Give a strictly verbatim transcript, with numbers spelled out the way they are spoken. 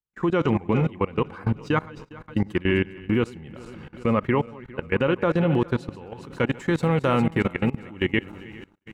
효자 종목은 이번에도 반짝 인기를 누렸습니다. 그러나 비록 메달을 따지는 못했어도 끝까지 최선을 다한 기억에는 우리에게